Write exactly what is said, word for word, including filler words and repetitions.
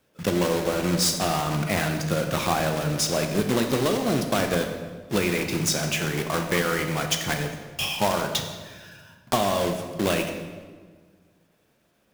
the lowlands um, and the, the highlands. Like, like the lowlands by the late eighteenth century are very much kind of part of like